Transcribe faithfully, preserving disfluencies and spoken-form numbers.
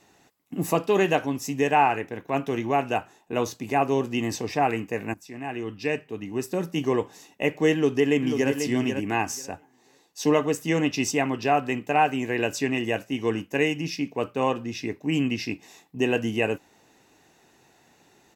Un fattore da considerare per quanto riguarda l'auspicato ordine sociale internazionale oggetto di questo articolo è quello delle migrazioni di massa. Sulla questione ci siamo già addentrati in relazione agli articoli tredici, quattordici e quindici della dichiarazione.